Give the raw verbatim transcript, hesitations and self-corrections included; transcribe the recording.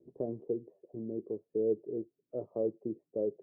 Pancakes and maple syrup is a hearty start.